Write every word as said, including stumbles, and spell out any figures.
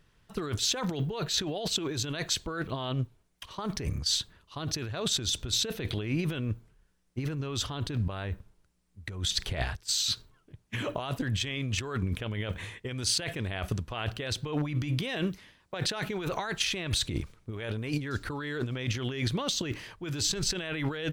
author of several books, who also is an expert on hauntings, haunted houses specifically, even, even those haunted by ghost cats. Author Jane Jordan coming up in the second half of the podcast. But we begin by talking with Art Shamsky, who had an eight-year career in the major leagues, mostly with the Cincinnati Reds.